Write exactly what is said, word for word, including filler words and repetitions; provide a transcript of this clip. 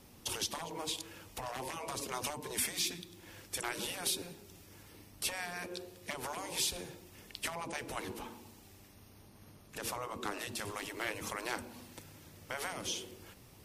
Ο Χριστός μας, προλαμβάνοντας την ανθρώπινη φύση, την αγίασε και ευλόγησε και όλα τα υπόλοιπα. Γι' αυτό λέμε καλή και ευλογημένη χρονιά. Βεβαίως,